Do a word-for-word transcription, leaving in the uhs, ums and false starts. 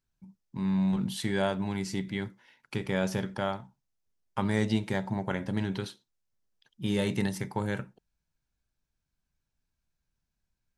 mm, ciudad, municipio que queda cerca a Medellín, queda como cuarenta minutos y de ahí tienes que coger